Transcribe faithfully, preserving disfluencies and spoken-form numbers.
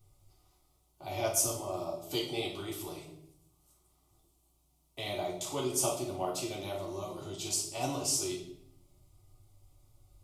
I had some uh, fake name briefly, and I tweeted something to Martina Navratilova, who's just endlessly